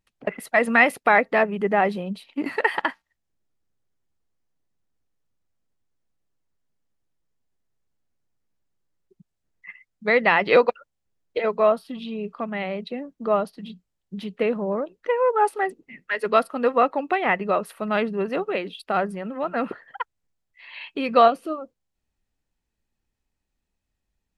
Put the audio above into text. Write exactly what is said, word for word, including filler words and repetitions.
Isso faz mais parte da vida da gente. Verdade. Eu, go- eu gosto de comédia, gosto de, de terror. Terror eu gosto mais, mas eu gosto quando eu vou acompanhada. Igual se for nós duas, eu vejo. Sozinha eu não vou, não. E gosto.